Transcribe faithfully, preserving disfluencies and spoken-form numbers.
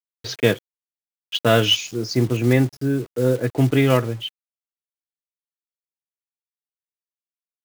sequer. Estás simplesmente a, a cumprir ordens.